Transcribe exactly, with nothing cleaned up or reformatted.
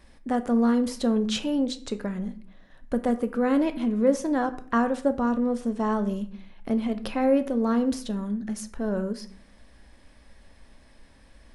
that the limestone changed to granite, but that the granite had risen up out of the bottom of the valley and had carried the limestone, I suppose,